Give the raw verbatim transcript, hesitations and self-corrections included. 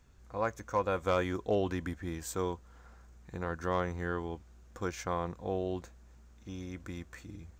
I like to call that value old E B P. So in our drawing here, we'll push on old E B P.